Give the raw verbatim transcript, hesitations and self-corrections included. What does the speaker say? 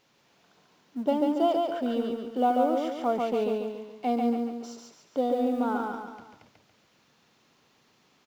Benzac Cream, La Roche-Posay and Sterimar.